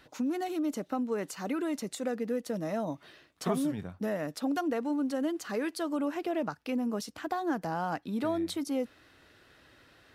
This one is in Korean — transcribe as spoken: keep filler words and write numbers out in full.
국민의힘이 재판부에 자료를 제출하기도 했잖아요. 정, 그렇습니다. 네, 정당 내부 문제는 자율적으로 해결에 맡기는 것이 타당하다. 이런 네. 취지의